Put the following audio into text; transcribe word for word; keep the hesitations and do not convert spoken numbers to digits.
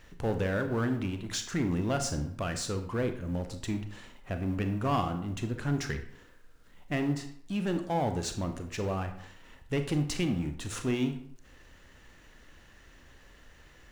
people there were indeed extremely lessened by so great a multitude having been gone into the country. And even all this month of July they continued to flee